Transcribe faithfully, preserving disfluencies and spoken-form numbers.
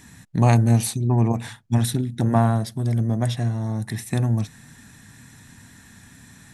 ما مارسيلو الو- مارسيلو، طب ما اسمه ده لما مشى كريستيانو مارسيلو.